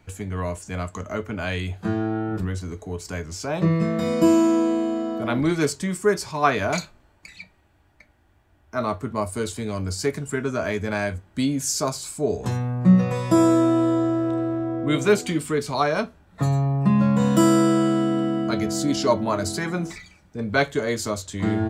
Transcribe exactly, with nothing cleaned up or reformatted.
finger off, then I've got open A, the rest of the chord stays the same. Then I move this two frets higher, and I put my first finger on the second fret of the A, then I have B sus four. Move this two frets higher, I get C sharp minor seventh, then back to A sus two,